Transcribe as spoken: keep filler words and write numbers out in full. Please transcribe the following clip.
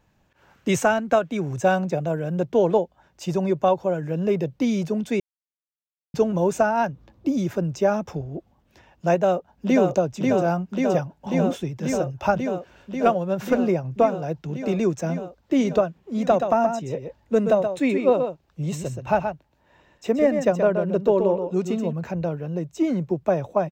第三到第五章讲到人的堕落，其中又包括了人类的第一宗罪中谋杀案第一份家谱。来到六到九章讲洪水的审判，让我们分两段来读第六章。第一段一到八节论到罪恶与审判。前面讲到人的堕落，如今我们看到人类进一步败坏，